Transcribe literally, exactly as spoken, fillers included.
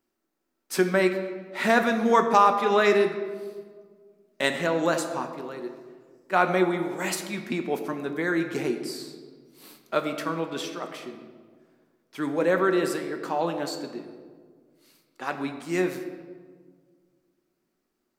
to make heaven more populated and hell less populated. God, may we rescue people from the very gates of eternal destruction through whatever it is that you're calling us to do. God, we give